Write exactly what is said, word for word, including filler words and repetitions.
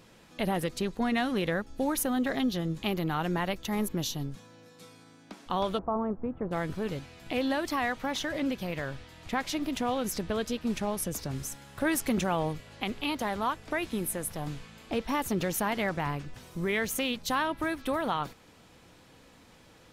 It has a two point oh liter four-cylinder engine and an automatic transmission. All of the following features are included: a low tire pressure indicator, traction control and stability control systems, cruise control, an anti-lock braking system, a passenger side airbag, rear seat child-proof door lock,